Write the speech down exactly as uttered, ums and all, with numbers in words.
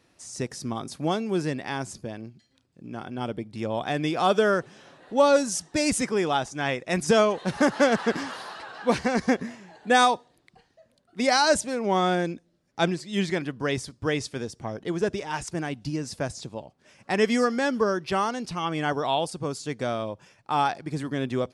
six months. One was in Aspen, not, not a big deal, and the other was basically last night. And so, now, the Aspen one, I'm just you're just going to brace brace for this part. It was at the Aspen Ideas Festival. And if you remember, John and Tommy and I were all supposed to go uh, because we were going to do a